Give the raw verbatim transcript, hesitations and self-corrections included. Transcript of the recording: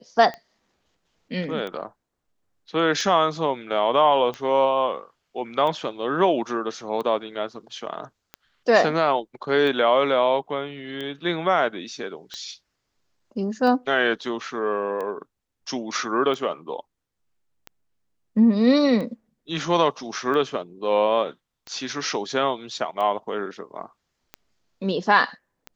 分。嗯，对的。所以上一次我们聊到了说，我们当选择肉质的时候，到底应该怎么选？对。现在我们可以聊一聊关于另外的一些东西。比如说？那也就是主食的选择。嗯。一说到主食的选择，其实首先我们想到的会是什么？米饭。